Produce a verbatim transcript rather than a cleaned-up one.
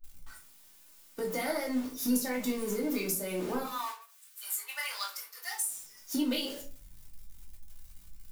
But then he started doing these interviews saying, well, has anybody looked into this? He made